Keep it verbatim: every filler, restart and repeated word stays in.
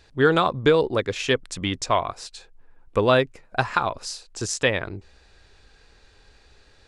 We are not built like a ship to be tossed, but like a house to stand.